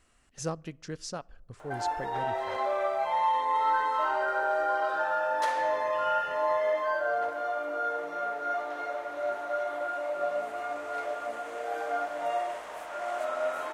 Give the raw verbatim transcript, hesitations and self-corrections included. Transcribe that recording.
His object drifts up before he's quite ready for it.